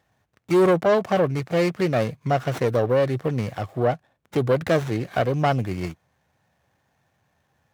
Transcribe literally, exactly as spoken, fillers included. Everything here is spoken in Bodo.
इउरपआव भारतनिफ्राय फैनाय माखासे दावबायारिफोरनि आखुआ जोबोद गाज्रि आरो मान गैयै।